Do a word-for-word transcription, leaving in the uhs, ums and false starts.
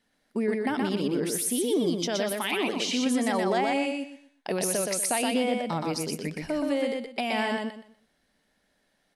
We were not meeting, we were seeing each other finally. She was in L A. I was so excited, obviously pre-COVID, and